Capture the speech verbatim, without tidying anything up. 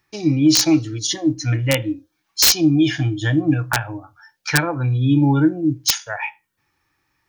sin n yisandwičen n tmellalin, sin n yifenǧalen n lqahwa, kraḍ n yimuren n tteffaḥ.